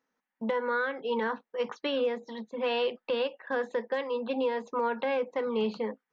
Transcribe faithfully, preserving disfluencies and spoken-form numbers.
demand enough experience to take her second engineer's motor examination.